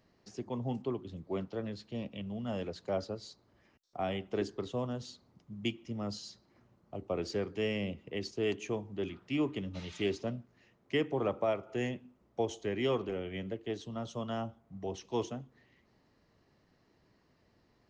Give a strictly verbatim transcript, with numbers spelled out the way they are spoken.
este conjunto lo que se encuentran es que en una de las casas hay tres personas víctimas, al parecer, de este hecho delictivo, quienes manifiestan que por la parte posterior de la vivienda, que es una zona boscosa,